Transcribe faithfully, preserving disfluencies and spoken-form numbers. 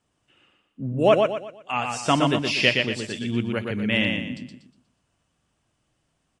What, what are some of the checklists that you would recommend